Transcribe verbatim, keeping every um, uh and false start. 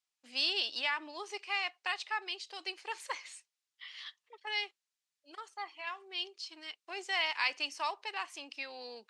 Vi, e a música é praticamente toda em francês. Eu falei: "Nossa, realmente, né". Pois é, aí tem só o pedacinho que o